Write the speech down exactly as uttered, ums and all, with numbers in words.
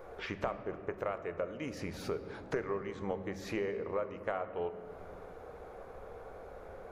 atrocità perpetrate dall'ISIS, terrorismo che si è radicato